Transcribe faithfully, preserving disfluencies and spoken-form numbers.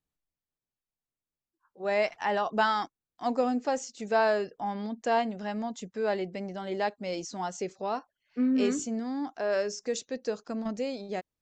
Ouais, alors ben encore une fois, si tu vas euh, en montagne, vraiment, tu peux aller te baigner dans les lacs, mais ils sont assez froids. Et Mmh. sinon, euh, ce que je peux te recommander, il y a